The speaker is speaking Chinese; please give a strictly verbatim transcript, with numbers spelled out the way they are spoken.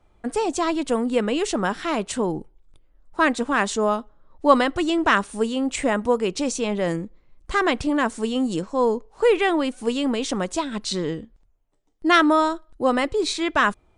再加一种也没有什么害处。换句话说，我们不应把福音传播给这些人，他们听了福音以后会认为福音没什么价值。那么我们必须把